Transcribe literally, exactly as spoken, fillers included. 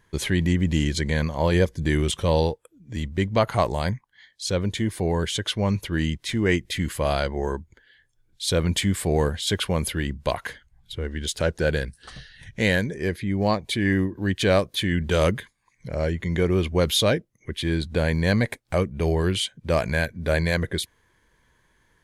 the three D V Ds. Again, all you have to do is call the Big Buck hotline, seven two four, six one three, two eight two five or seven two four, six one three, buck. So if you just type that in. And if you want to reach out to Doug, uh, you can go to his website, which is dynamic outdoors dot net. Dynamic is